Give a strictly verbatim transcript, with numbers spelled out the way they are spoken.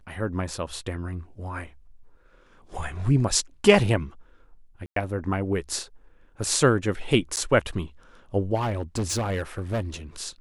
I heard myself stammering, "Why? Why, we must get him!" I gathered my wits. A surge of hate swept me, a wild desire for vengeance.